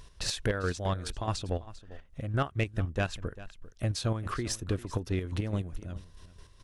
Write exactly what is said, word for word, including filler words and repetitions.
to spare as long as possible and not make them desperate, and so increase the difficulty of dealing with them.